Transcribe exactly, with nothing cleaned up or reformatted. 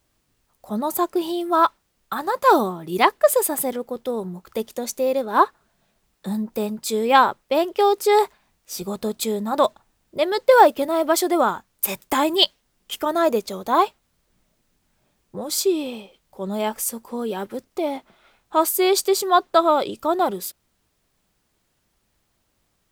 この作品はあなたをリラックスさせることを目的としているわ。運転中や勉強中、仕事中など眠ってはいけない場所では絶対に聞かないでちょうだい。もしこの約束を破って発生してしまったいかなる